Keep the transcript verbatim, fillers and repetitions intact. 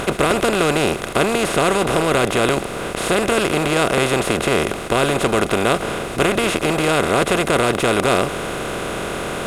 ప్రాంతంలోని అన్ని సార్వభౌమ రాజ్యాలు సెంట్రల్ ఇండియా ఏజెన్సీచే పాలించబడుతున్న బ్రిటిష్ ఇండియా రాచరిక రాజ్యాలుగా